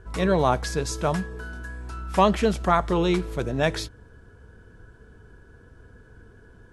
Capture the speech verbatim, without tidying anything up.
interlock system functions properly for the next